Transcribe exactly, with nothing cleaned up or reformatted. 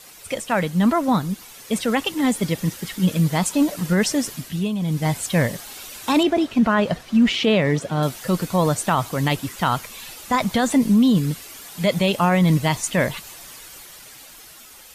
Let's get started. Number one is to recognize the difference between investing versus being an investor. Anybody can buy a few shares of Coca-Cola stock or Nike stock. That doesn't mean that they are an investor.